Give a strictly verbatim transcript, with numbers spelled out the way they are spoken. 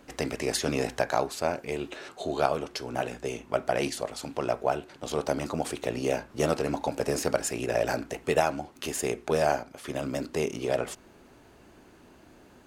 esta investigación y de esta causa el juzgado de los tribunales de Valparaíso, razón por la cual nosotros también como Fiscalía ya no tenemos competencia para seguir adelante. Esperamos que se pueda finalmente llegar al